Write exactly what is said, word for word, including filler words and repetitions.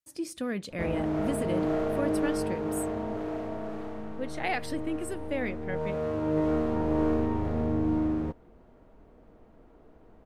storage area visited for its restrooms, which I actually think is a very appropriate